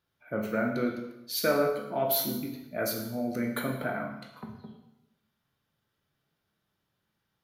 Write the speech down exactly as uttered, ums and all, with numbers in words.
have rendered Select obsolete as a molding compound.